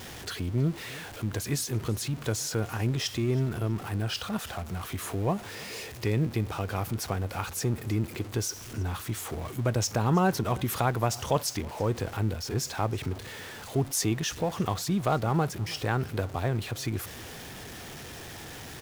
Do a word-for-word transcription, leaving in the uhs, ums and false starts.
betrieben. Das ist im Prinzip das Eingestehen einer Straftat nach wie vor, denn den Paragraphen zweihundertachtzehn, den gibt es nach wie vor. Über das damals und auch die Frage, was trotzdem heute anders ist, habe ich mit Ruth C. gesprochen. Auch sie war damals im Stern dabei und ich habe sie gefragt,